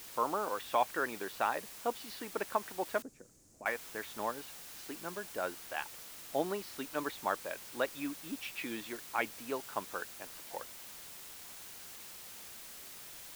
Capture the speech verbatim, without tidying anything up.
Firmer or softer on either side helps you sleep at a comfortable temperature. Quiets their snores. Sleep Number does that. Only Sleep Number smart beds let you each choose your ideal comfort and support.